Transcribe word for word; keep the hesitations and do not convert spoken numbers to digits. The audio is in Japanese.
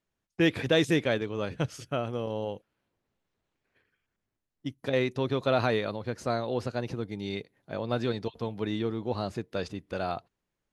正解、大正解でございます。あの、一回東京から、はい、あのお客さん大阪に来た時に、はい同じように道頓堀夜ご飯接待していったら、